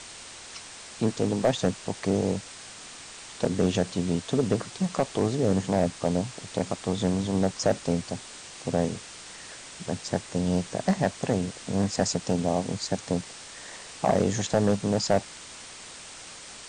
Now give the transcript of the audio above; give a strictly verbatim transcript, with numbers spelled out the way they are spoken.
Entendo bastante, porque também já tive. Tudo bem que eu tinha quatorze anos na época, né? Eu tinha quatorze anos e um metro e setenta, por aí. um metro e setenta, é, por aí. um metro e sessenta e nove, um metro e setenta. Aí justamente nessa